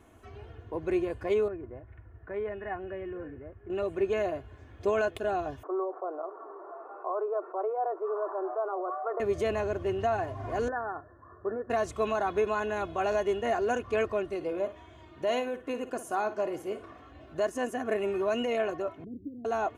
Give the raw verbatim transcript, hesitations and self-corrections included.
ಒಬ್ಬರಿಗೆ ಕೈ ಹೋಗಿದೆ, ಕೈ ಅಂದರೆ ಅಂಗೈಯಲ್ಲಿ ಹೋಗಿದೆ, ಇನ್ನೊಬ್ಬರಿಗೆ ತೋಳ ಹತ್ರ ಫುಲ್ ಓಪನ್ನು. ಅವರಿಗೆ ಪರಿಹಾರ ಸಿಗಬೇಕಂತ ನಾವು ಹೊಸಪೇಟೆ ವಿಜಯನಗರದಿಂದ ಎಲ್ಲ ಪುನೀತ್ ರಾಜ್ಕುಮಾರ್ ಅಭಿಮಾನ ಬಳಗದಿಂದ ಎಲ್ಲರೂ ಕೇಳ್ಕೊಳ್ತಿದ್ದೇವೆ. ದಯವಿಟ್ಟು ಇದಕ್ಕೆ ಸಹಕರಿಸಿ. ದರ್ಶನ್ ಸಾಹೇಬ್ರೆ, ನಿಮಗೆ ಒಂದೇ ಹೇಳೋದು, ಅಲ್ಲ